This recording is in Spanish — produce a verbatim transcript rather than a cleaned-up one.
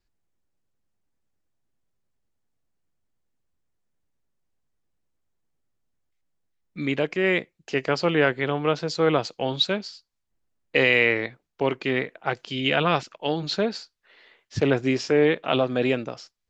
Mira que, qué casualidad que nombras eso de las once, eh, porque aquí a las once se les dice a las meriendas.